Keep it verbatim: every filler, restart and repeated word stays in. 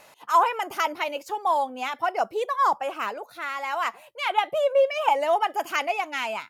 เอาให้มันทันภายในชั่วโมงเนี้ยเพราะเดี๋ยวพี่ต้องออกไปหาลูกค้าแล้วอ่ะเนี่ยเดี๋ยวพี่พี่ไม่เห็นเลยว่ามันจะทันได้ยังไงอ่ะ